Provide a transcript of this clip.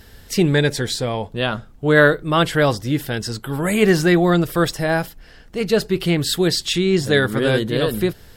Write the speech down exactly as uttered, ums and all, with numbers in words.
fifteen minutes or so. Yeah. Where Montreal's defense, as great as they were in the first half, they just became Swiss cheese they there for really the you know, fifth.